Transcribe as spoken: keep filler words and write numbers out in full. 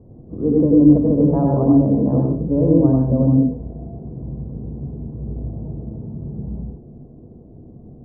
with the makeup that I have on right now, which is very warm tone.